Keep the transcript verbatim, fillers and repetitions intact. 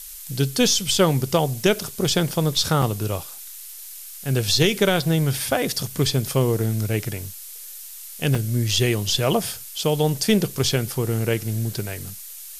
De tussenpersoon betaalt dertig procent van het schadebedrag. En de verzekeraars nemen vijftig procent voor hun rekening. En het museum zelf zal dan twintig procent voor hun rekening moeten nemen.